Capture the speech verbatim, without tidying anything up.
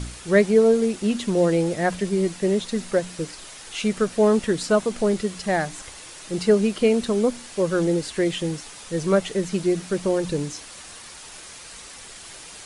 Regularly each morning after he had finished his breakfast, she performed her self-appointed task, until he came to look for her ministrations as much as he did for Thornton's.